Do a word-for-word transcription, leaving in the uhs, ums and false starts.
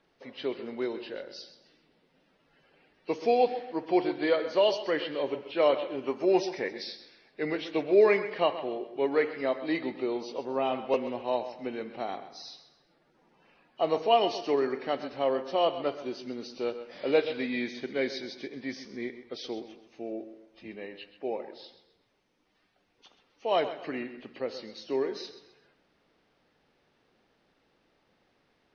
children in wheelchairs. The fourth reported the exasperation of a judge in a divorce case in which the warring couple were raking up legal bills of around one and a half million pounds. And the final story recounted how a retired Methodist minister allegedly used hypnosis to indecently assault four teenage boys. Five pretty depressing stories.